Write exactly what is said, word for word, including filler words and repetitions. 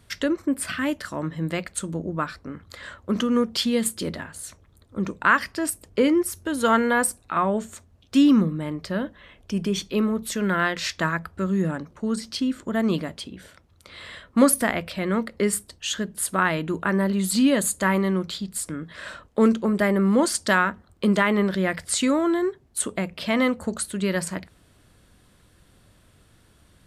bestimmten Zeitraum hinweg zu beobachten. Und du notierst dir das. Und du achtest insbesondere auf die Momente, die dich emotional stark berühren, positiv oder negativ. Mustererkennung ist Schritt zwei. Du analysierst deine Notizen und um deine Muster in deinen Reaktionen zu erkennen, guckst du dir das halt